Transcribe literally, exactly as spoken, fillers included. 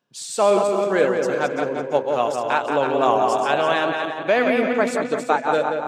So thrilled to have you on the podcast at long last, and I am very impressed with the fact that